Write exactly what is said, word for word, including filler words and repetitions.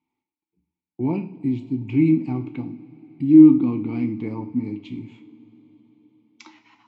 What is the dream outcome you are going to help me achieve?